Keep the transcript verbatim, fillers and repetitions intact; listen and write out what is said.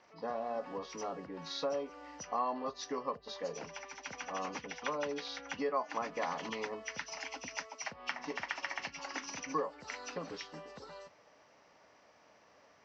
That was not a good sight. Um, let's go help this guy then. Um, advice. Get off my guy, man. Get, bro, kill this stupid thing.